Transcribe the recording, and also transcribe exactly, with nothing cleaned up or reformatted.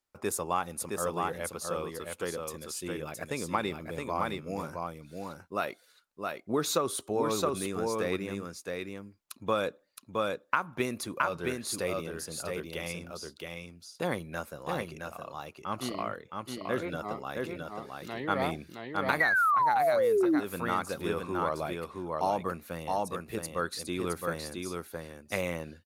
this a lot in some this earlier episodes some earlier of Straight Up Tennessee. Straight like I think it might even like, I think it might even one volume one. Like like we're so spoiled we're so with Neyland Stadium. Neyland Stadium. But but I've been to I've other been to stadiums, other and stadiums other games. And other games. There ain't nothing there like ain't it. Nothing dog. Like it. I'm mm. sorry. I'm sorry. There's mm. nothing like There's it. Nothing like it. I mean, no, I mean, right. I got I got I got friends that live in Knoxville who are like who are Auburn fans, Auburn fans, Pittsburgh Steelers fans, Steeler fans, and